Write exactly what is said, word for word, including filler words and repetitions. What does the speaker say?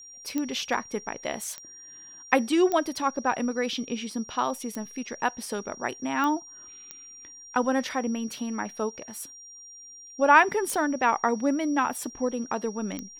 too distracted by this. I do want to talk about immigration issues and policies in a future episode, but right now, I want to try to maintain my focus. What I'm concerned about are women not supporting other women.